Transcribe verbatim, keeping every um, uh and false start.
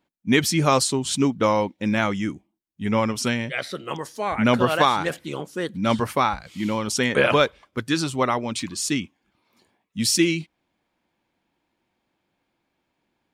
Nipsey Hussle, Snoop Dogg, and now you. You know what I'm saying? That's a number five. Number five. That's nifty on fitness. Number five. You know what I'm saying? Yeah. But but this is what I want you to see. You see,